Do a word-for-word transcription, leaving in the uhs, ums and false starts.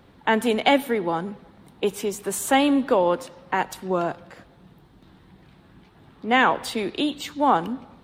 And in everyone, it is the same God at work. Now, to each one,